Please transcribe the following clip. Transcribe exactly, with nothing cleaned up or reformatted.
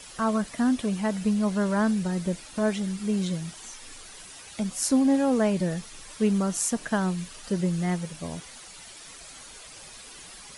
Our country had been overrun by the Persian legions, and sooner or later we must succumb to the inevitable.